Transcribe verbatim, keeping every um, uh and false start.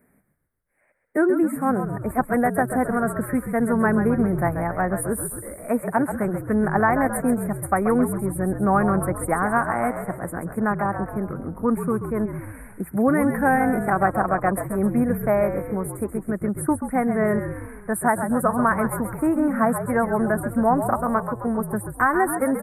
Irgendwie schon. Ich habe in letzter Zeit immer das Gefühl, ich renne so meinem Leben hinterher, weil das ist echt anstrengend. Ich bin alleinerziehend, ich habe zwei Jungs, die sind neun und sechs Jahre alt. Ich habe also ein Kindergartenkind und ein Grundschulkind. Ich wohne in Köln, ich arbeite aber ganz viel in Bielefeld. Ich muss täglich mit dem Zug pendeln. Das heißt, ich muss auch immer einen Zug kriegen. Heißt wiederum, dass ich morgens auch immer gucken muss, dass alles in